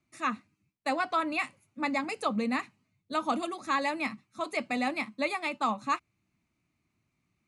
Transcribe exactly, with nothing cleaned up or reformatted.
ค่ะแต่ว่าตอนเนี้ยมันยังไม่จบเลยนะเราขอโทษลูกค้าแล้วเนี่ยเขาเจ็บไปแล้วเนี่ยแล้วยังไงต่อคะ